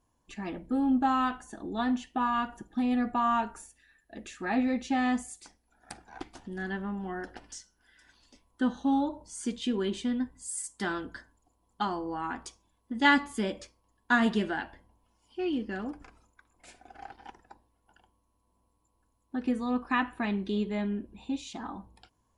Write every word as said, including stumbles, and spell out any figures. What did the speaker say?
Tried a boom box, a lunch box, a planter box, a treasure chest. None of them worked. The whole situation stunk a lot. That's it. I give up. Here you go. Look, his little crab friend gave him his shell.